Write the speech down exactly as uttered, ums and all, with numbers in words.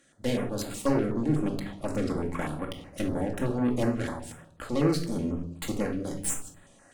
There was a further movement of the little crowd, and Walter and Ralph closed in to their midst.